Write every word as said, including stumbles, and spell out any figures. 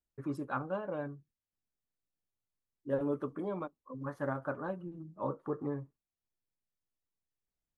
defisit anggaran yang nutupinya ma- masyarakat lagi outputnya.